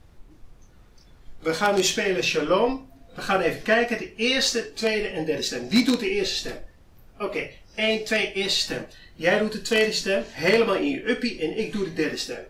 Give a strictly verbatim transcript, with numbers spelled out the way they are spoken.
We gaan nu spelen Shalom. We gaan even kijken. De eerste, tweede en derde stem. Wie doet de eerste stem? Oké. Okay. één, twee, eerste stem. Jij doet de tweede stem. Helemaal in je uppie. En ik doe de derde stem.